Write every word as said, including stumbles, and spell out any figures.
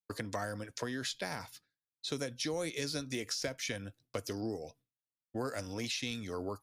work environment for your staff so that joy isn't the exception, but the rule. We're unleashing your work